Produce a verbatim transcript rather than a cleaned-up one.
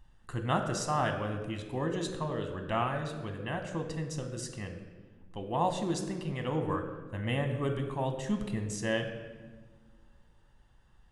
could not decide whether these gorgeous colors were dyes or the natural tints of the skin. But while she was thinking it over, the man who had been called Tubkin said,